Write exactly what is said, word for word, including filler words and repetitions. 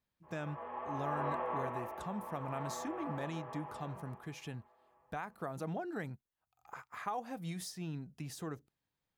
them learn where they've come from. And I'm assuming many do come from Christian backgrounds. I'm wondering, how have you seen these sort of